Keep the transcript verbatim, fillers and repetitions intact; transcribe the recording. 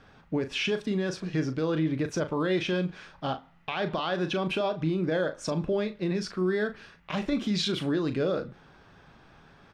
with shiftiness, with his ability to get separation. Uh, I buy the jump shot being there at some point in his career. I think he's just really good.